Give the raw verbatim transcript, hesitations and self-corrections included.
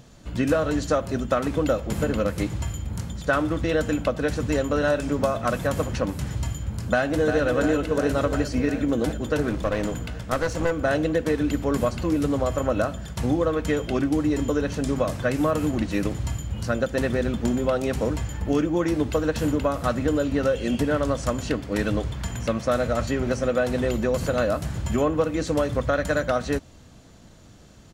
ജില്ലാ രജിസ്ട്രാർ ഇത് തള്ളിക്കൊണ്ട് ഉത്തരവിറക്കി. സ്റ്റാമ്പ് ഡ്യൂട്ടി ഇനത്തിൽ പത്ത് ലക്ഷത്തി എൺപതിനായിരം രൂപ അടയ്ക്കാത്ത പക്ഷം ബാങ്കിനെതിരെ റവന്യൂ റിക്കവറി നടപടി സ്വീകരിക്കുമെന്നും ഉത്തരവിൽ പറയുന്നു. അതേസമയം ബാങ്കിന്റെ പേരിൽ ഇപ്പോൾ വസ്തു ഇല്ലെന്ന് മാത്രമല്ല, ഭൂവുടമയ്ക്ക് ഒരു കോടി എൺപത് ലക്ഷം രൂപ കൈമാറുക കൂടി ചെയ്തു. സംഘത്തിന്റെ പേരിൽ ഭൂമി വാങ്ങിയപ്പോൾ ഒരു കോടി മുപ്പത് ലക്ഷം രൂപ അധികം നൽകിയത് എന്തിനാണെന്ന സംശയം ഉയരുന്നു. സംസ്ഥാന കാർഷിക വികസന ബാങ്കിന്റെ ഉദ്യോഗസ്ഥനായ ജോൺ വർഗീസുമായി കൊട്ടാരക്കര കാർഷിക